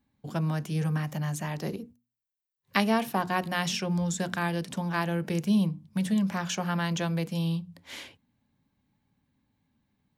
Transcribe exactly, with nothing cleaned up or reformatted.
حقوق مادی رو مد نظر دارید. اگر فقط نشر و موضوع قراردادتون قرار بدین، میتونین پخش رو هم انجام بدین.